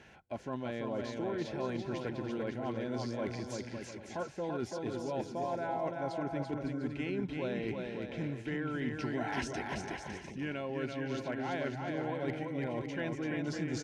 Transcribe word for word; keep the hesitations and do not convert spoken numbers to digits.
Uh, from a like storytelling perspective, you're like, oh man, this is like it's like it's heartfelt, it's, it's well thought out, that sort of thing. But the, the gameplay can vary drastically. You know, where you're just like, I have no, like, you know, translating this into